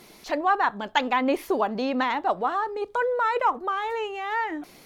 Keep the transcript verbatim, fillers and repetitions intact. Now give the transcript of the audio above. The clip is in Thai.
ฉันว่าแบบเหมือนแต่งงานในสวนดีไหมแบบว่ามีต้นไม้ดอกไม้อะไรเงี้ย